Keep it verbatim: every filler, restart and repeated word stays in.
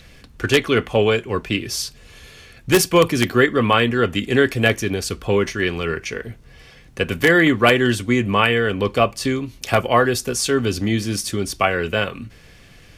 particular poet or piece. This book is a great reminder of the interconnectedness of poetry and literature, that the very writers we admire and look up to have artists that serve as muses to inspire them.